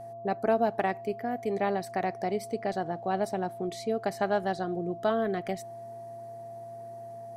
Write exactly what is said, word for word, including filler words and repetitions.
La prova pràctica tindrà les característiques adequades a la funció que s'ha de desenvolupar en aquest